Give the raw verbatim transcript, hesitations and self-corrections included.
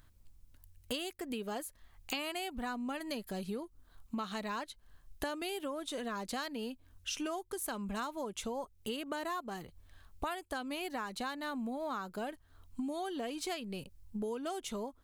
એક દિવસ એણે બ્રાહ્મણને કહ્યું, મહારાજ, તમે રોજ રાજાને શ્લોક સંભળાવો છો એ બરાબર, પણ તમે રાજાના મોં આગળ મોં લઈ જઈને બોલો છો